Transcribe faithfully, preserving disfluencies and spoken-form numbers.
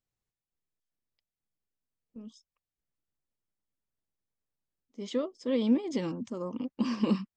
うんでしょ？それイメージなの、ただの。